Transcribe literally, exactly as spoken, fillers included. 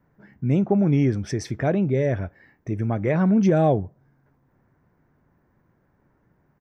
nem comunismo. Vocês ficaram em guerra, teve uma guerra mundial.